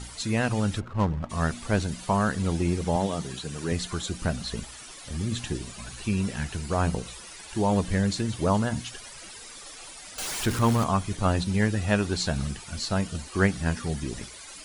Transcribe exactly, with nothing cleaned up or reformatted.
Seattle and Tacoma are at present far in the lead of all others in the race for supremacy, and these two are keen active rivals, to all appearances well matched. Tacoma occupies near the head of the sound a site of great natural beauty.